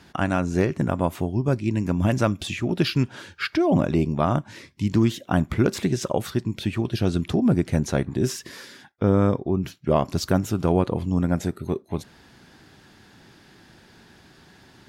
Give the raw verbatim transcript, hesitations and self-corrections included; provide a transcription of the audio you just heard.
einer seltenen, aber vorübergehenden gemeinsamen psychotischen Störung erlegen war, die durch ein plötzliches Auftreten psychotischer Symptome gekennzeichnet ist. Und ja, das Ganze dauert auch nur eine ganze kurze